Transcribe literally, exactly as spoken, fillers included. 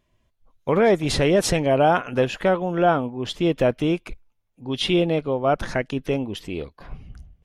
Horregatik saiatzen gara dauzkagun lan guztietatik gutxieneko bat jakiten guztiok.